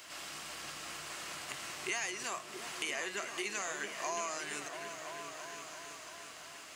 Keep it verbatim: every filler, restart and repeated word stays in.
Yeah, these are, yeah, these are, these are all